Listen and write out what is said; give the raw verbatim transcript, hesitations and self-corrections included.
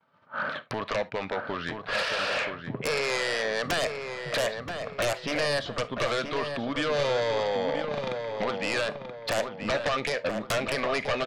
Purtroppo è un po' così. Purtroppo è un po' così. E beh, cioè, beh, alla fine soprattutto avere il tuo studio vuol dire, cioè, dopo anche, anche noi quando